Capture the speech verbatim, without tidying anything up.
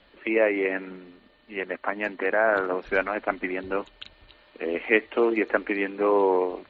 C I A y en, y en España entera los ciudadanos están pidiendo eh, gestos y están pidiendo